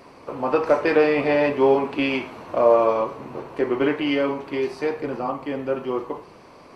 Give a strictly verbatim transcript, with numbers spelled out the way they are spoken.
मदद करते रहे हैं, जो उनकी कैपेबिलिटी है, उनके सेहत के निज़ाम के अंदर जो